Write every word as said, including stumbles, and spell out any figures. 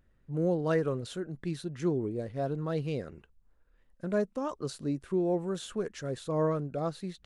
more light on a certain piece of jewelry I had in my hand, and I thoughtlessly threw over a switch I saw on Darcy's